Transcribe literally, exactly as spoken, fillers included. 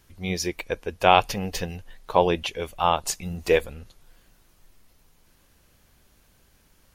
music at the Dartington College of Arts in Devon.